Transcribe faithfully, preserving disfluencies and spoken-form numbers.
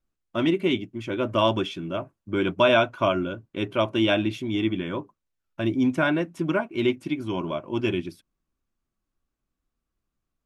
Amerika'ya gitmiş aga, dağ başında. Böyle bayağı karlı. Etrafta yerleşim yeri bile yok. Hani interneti bırak, elektrik zor var. O derece.